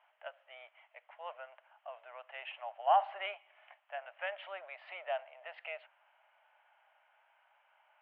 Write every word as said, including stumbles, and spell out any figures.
That's the equivalent of the rotational velocity. Then eventually we see then in this case